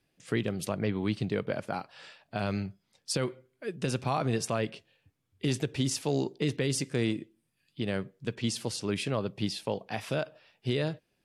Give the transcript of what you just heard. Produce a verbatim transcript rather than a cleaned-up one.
freedoms, like maybe we can do a bit of that. Um, so there's a part of me that's like, is the peaceful, is basically, you know, the peaceful solution or the peaceful effort here